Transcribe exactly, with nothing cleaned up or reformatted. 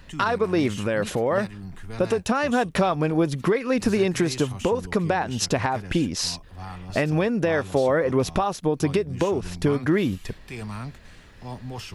I believed, therefore, that the time had come when it was greatly to the interest of both combatants to have peace, and when, therefore, it was possible to get both to agree.